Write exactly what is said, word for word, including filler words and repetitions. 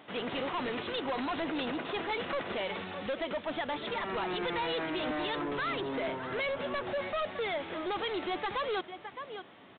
Dzięki ruchomym śmigłom może zmienić się w helikopter. Do tego posiada światła i wydaje dźwięki jak bajce. Mandy ma kłopoty z nowymi plecakami od...